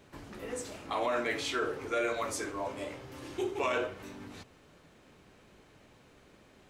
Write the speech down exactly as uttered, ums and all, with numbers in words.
It is Jamie. I wanted to make sure because I didn't want to say the wrong name. But